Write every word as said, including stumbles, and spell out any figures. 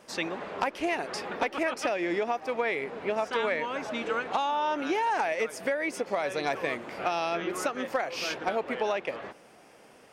Single? I can't. I can't tell you. You'll have to wait. You'll have Sound to wait. Wise, new direction? Um, yeah, it's very surprising, I think. Um, it's something fresh. I hope people like it.